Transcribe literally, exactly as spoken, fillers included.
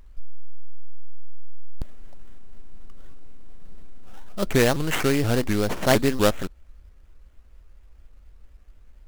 Okay, I'm going to show you how to do a cited reference.